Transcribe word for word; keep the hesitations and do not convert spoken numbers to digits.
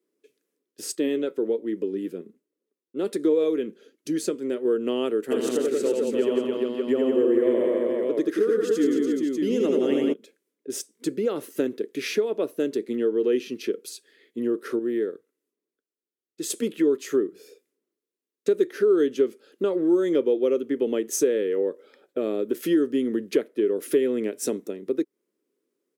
to stand up for what we believe in. Not to go out and do something that we're not or trying to stretch ourselves beyond, beyond where we are. But the courage to, to be in alignment, is to be authentic, to show up authentic in your relationships, in your career, to speak your truth, to have the courage of not worrying about what other people might say or uh, the fear of being rejected or failing at something, but the